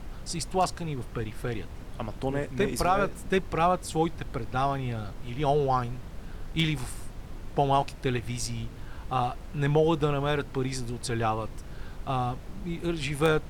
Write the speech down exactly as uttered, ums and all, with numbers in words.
са изтласкани в периферията. Ама то не, те, не правят, изме... те правят своите предавания или онлайн, или в по-малки телевизии, а, не могат да намерят пари за да оцеляват. А, и живеят